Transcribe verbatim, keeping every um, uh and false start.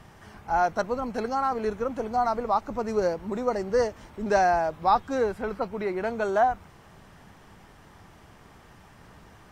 தற்போது நாம் தெலுங்கானாவில் இருக்கிறோம். தெலுங்கானாவில் வாக்குப்பதிவு முடிவடைந்து இந்த வாக்கு செலுத்தக்கூடிய இடங்கள்ல